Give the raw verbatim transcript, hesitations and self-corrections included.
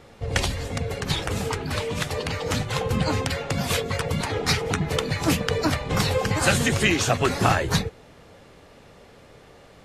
Ça suffit, chapeau de paille.